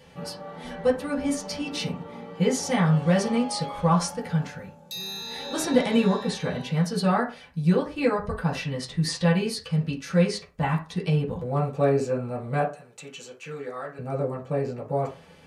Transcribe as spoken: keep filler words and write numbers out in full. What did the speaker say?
But through his teaching, his sound resonates across the country. Listen to any orchestra and chances are you'll hear a percussionist whose studies can be traced back to Abel. One plays in the Met and teaches at Juilliard, another one plays in the Boston